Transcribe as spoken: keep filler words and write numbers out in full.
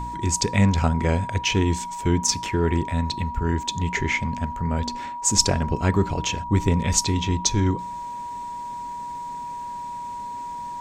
is to end hunger, achieve food security and improved nutrition, and promote sustainable agriculture. Within S D G two,